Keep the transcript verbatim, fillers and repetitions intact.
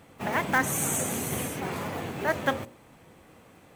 Ke atas. Tetap